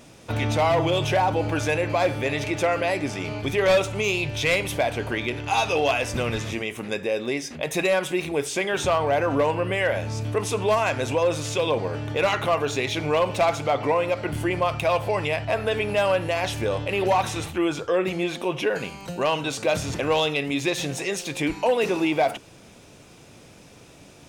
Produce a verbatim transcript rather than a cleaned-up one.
Guitar Will Travel, presented by Vintage Guitar Magazine, with your host, me, James Patrick Regan, otherwise known as Jimmy from the Deadlies, and today I'm speaking with singer-songwriter Rome Ramirez, from Sublime as well as his solo work. In our conversation, Rome talks about growing up in Fremont, California, and living now in Nashville, and he walks us through his early musical journey. Rome discusses enrolling in Musicians Institute, only to leave after